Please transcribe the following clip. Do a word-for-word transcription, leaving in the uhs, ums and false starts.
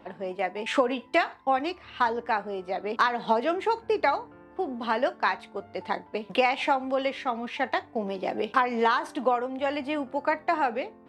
হয়ে যাবে, শরীরটা অনেক হালকা হয়ে যাবে আর হজম শক্তিটাও খুব ভালো কাজ করতে থাকবে, গ্যাস অম্বলের সমস্যাটা কমে যাবে। আর লাস্ট গরম জলে যে উপকারটা হবে